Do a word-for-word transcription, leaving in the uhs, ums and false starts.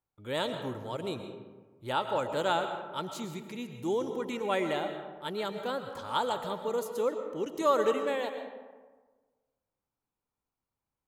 सगळ्यांक good morning. ह्या क्वॉर्टराक आमची विक्री दोन पटीन वाडल्या आनी आमकां धा लाखां परस चड परत्यो ऑर्डरी मेळ्ळ्यात.